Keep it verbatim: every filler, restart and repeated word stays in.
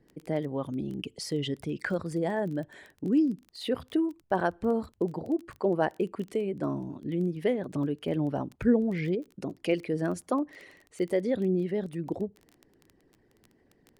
Lethal Warming, se jeter corps et âme, oui, surtout par rapport au groupe qu'on va écouter dans l'univers dans lequel on va plonger dans quelques instants, c'est-à-dire l'univers du groupe